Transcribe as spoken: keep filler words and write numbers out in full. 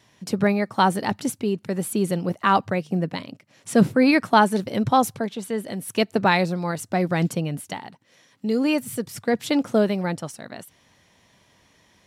to bring your closet up to speed for the season without breaking the bank. So free your closet of impulse purchases and skip the buyer's remorse by renting instead. Nuuly is a subscription clothing rental service.